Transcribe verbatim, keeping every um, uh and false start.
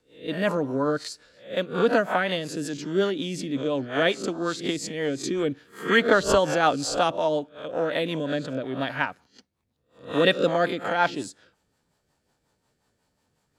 It never works. And with our finances, it's really easy to go right to worst case scenario two and freak ourselves out and stop all or any momentum that we might have. What if the market crashes?